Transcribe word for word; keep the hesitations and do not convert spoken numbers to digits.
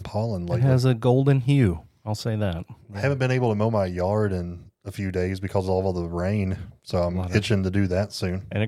pollen lately. It has a golden hue. I'll say that. I haven't been able to mow my yard in a few days because of all the rain, so I'm itching to do that soon. And